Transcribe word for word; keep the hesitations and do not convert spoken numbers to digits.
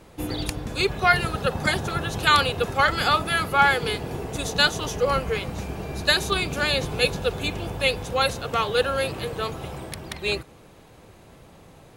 We partnered with the Prince George's County Department of the Environment to stencil storm drains. Stenciling drains makes the people think twice about littering and dumping. We